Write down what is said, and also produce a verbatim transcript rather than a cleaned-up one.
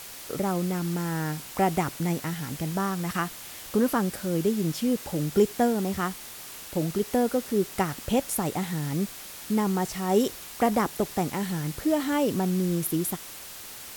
เรานำมาประดับในอาหารกันบ้างนะคะคุณผู้ฟังเคยได้ยินชื่อผงกลิตเตอร์ไหมคะผงกลิตเตอร์ก็คือกากเพชรใส่อาหารนำมาใช้ประดับตกแต่งอาหารเพื่อให้มันมีสีสัน